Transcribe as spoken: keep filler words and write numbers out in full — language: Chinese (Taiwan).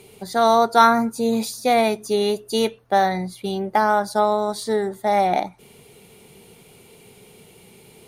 收装机械及基本频道收视费